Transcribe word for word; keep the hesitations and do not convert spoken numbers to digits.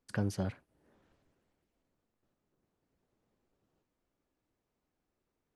descansar.